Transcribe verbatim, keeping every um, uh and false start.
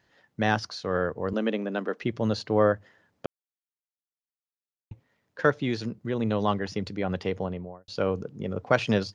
masks or or limiting the number of people in the store. But curfews really no longer seem to be on the table anymore. So, you know, the question is,